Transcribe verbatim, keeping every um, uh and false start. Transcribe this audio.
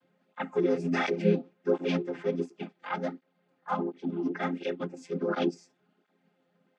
A curiosidade do vento foi despertada, algo que nunca havia acontecido antes.